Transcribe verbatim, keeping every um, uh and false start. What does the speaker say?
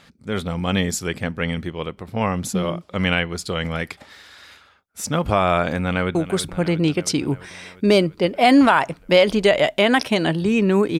there's no money, so they can't bring in people to perform. So, mm. I mean, I was doing like Snowpa, and then I would... Fokus på det negative. Men den anden vej, hvad alle de der, jeg anerkender lige nu i